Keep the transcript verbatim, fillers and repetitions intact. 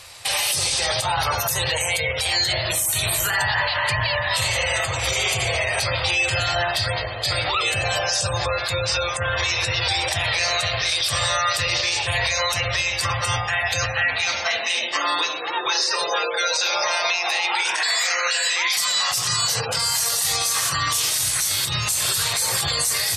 Take that bottle to the head and let me see you fly. Hell yeah, bring it up, bring, bring it up. So my girls around me, they be acting like they drunk. They be acting like they drunk. Acting, acting like they drunk. With, with so my girls around me, they be acting like they drunk.